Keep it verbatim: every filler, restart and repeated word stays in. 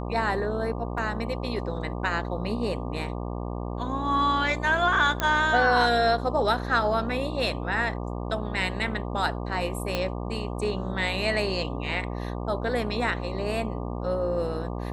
อย่าเลยเพราะป๊าไม่ได้ไปอยู่ตรงนั้นป๊าเขาไม่เห็นไงโอ้ยน่ารักอ่เออะเขาบอกว่าเขาอะไม่เห็นว่าตรงนั้นน่ะมันปลอดภัยเซฟดีจริงไหมอะไรอย่างเงี้ยเขาก็เลยไม่อยากให้เล่นเออ